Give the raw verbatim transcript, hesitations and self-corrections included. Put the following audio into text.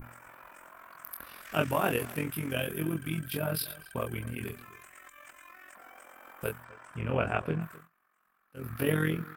I bought it thinking that it would be just what we needed. But you know what happened? The very